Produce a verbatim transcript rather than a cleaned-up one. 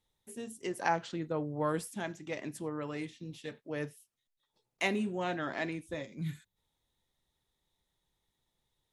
This is actually the worst time to get into a relationship with anyone or anything.